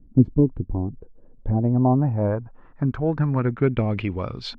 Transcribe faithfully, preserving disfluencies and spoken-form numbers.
I spoke to Pont, patting him on the head, and told him what a good dog he was.